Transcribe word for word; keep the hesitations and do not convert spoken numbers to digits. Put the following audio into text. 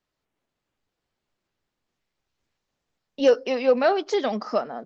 有有有没有这种可能？